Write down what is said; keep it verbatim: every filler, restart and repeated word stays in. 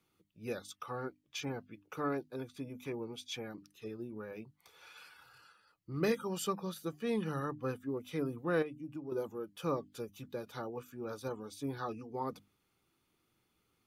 Yes, current champion, current N X T U K Women's Champ, Kay Lee Ray. Meiko was so close to defeating her, but if you were Kay Lee Ray, you do whatever it took to keep that title with you as ever, seeing how you want